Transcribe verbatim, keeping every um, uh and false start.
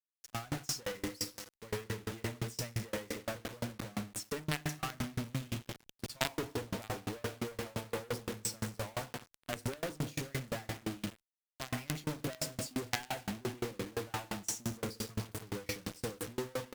time it saves, where you're going to be in the same day, get that appointment done, spend that time you need to talk with them about what your health goals and concerns are, as well as ensuring that the financial investments you have, you will be able to live out and see those come to fruition. So if you're